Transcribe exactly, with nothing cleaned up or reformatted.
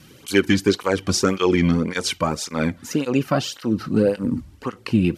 os artistas que vais passando ali no, nesse espaço, não é? Sim, ali faz tudo. Porquê?